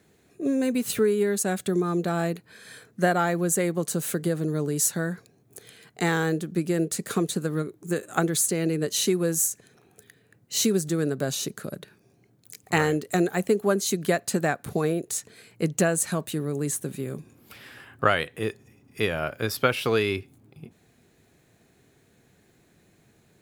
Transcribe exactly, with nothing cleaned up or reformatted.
maybe three years after Mom died, that I was able to forgive and release her and begin to come to the, the understanding that she was she was doing the best she could. Right. And and I think once you get to that point, it does help you release the view. Right. It, yeah, especially